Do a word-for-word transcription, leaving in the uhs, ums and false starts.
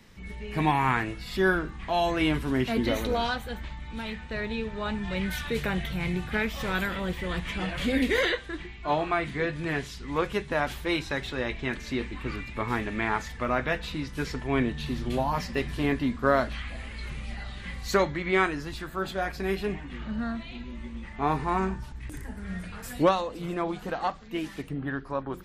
Come on, share all the information. I you just got lost a, my thirty-one win streak on Candy Crush, so I don't really feel like talking. Oh my goodness, look at that face. Actually, I can't see it because it's behind a mask, but I bet she's disappointed. She's lost at Candy Crush. So, Bibiana, is this your first vaccination? Uh-huh. Uh-huh. Well, you know, we could update the computer club with